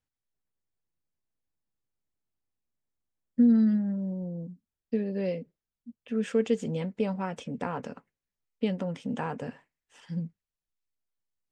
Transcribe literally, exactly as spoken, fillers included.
嗯，对对对，就是说这几年变化挺大的，变动挺大的。